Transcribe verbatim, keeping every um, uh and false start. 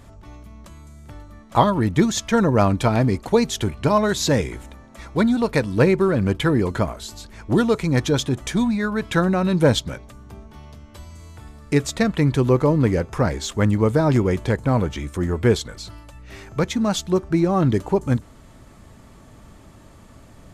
Our reduced turnaround time equates to dollars saved. When you look at labor and material costs, we're looking at just a two-year return on investment. It's tempting to look only at price when you evaluate technology for your business. But you must look beyond equipment